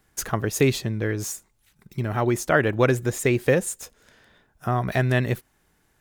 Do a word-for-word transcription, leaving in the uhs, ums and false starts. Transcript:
this conversation, there's, you know, how we started. What is the safest? Um, and then if